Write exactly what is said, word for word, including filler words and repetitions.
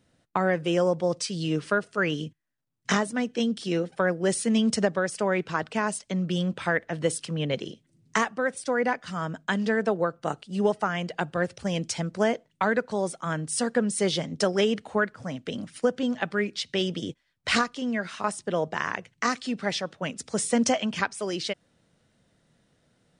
are available to you for free as my thank you for listening to the Birth Story podcast and being part of this community. At birth story dot com, under the workbook, you will find a birth plan template, articles on circumcision, delayed cord clamping, flipping a breech baby, packing your hospital bag, acupressure points, placenta encapsulation.